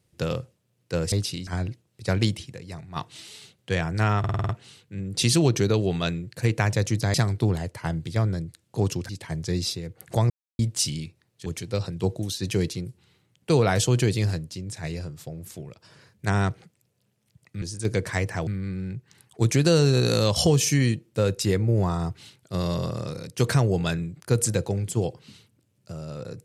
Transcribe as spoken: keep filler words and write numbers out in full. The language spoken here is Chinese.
的的一起它比较立体的样貌。对啊，那嗯，其实我觉得我们可以大家去在向度来谈，比较能够主题谈这些。光一集，我觉得很多故事就已经对我来说就已经很精彩，也很丰富了。那嗯，是这个开台，嗯，我觉得、呃、后续的节目啊，呃，就看我们各自的工作，呃，